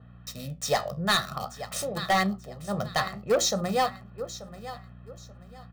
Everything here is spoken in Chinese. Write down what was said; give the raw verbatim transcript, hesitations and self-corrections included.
体缴纳哈，负担不那么大。有什么要有什么要有什么要